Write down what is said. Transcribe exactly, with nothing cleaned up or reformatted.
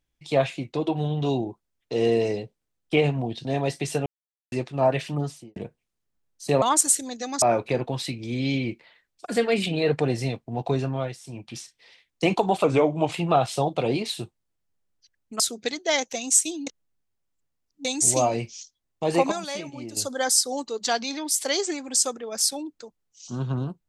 que acho que todo mundo é, quer muito, né? Mas pensando, por exemplo, na área financeira. Sei lá, Nossa, você me deu uma. eu quero conseguir fazer mais dinheiro, por exemplo, uma coisa mais simples. Tem como eu fazer alguma afirmação para isso? Super ideia, tem sim, tem sim. Uai. Mas aí Como eu como leio muito seria? sobre o assunto, eu já li uns três livros sobre o assunto, Uhum.